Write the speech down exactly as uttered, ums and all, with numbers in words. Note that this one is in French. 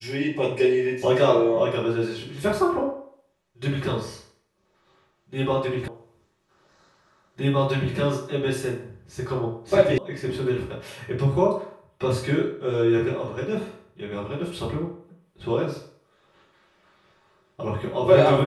Je dis pas de gagner des titres. Regarde, euh, regarde, vas-y, vas-y. Je vais faire simple, hein. deux mille quinze. Neymar deux mille quinze. Neymar deux mille quinze, M S N. C'est comment? C'était ouais. Exceptionnel, frère. Et pourquoi? Parce que euh, y avait un vrai neuf. Il y avait un vrai neuf, tout simplement. Suarez. Alors qu'en vrai, ouais,